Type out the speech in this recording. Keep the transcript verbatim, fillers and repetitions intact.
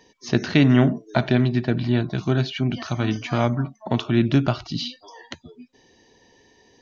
Cette réunion a permis d'établir des relations de travail durables entre les deux parties.